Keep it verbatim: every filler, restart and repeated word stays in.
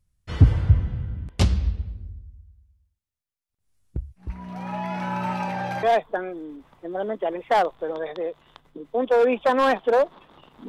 Ya están generalmente alejados, pero desde el punto de vista nuestro,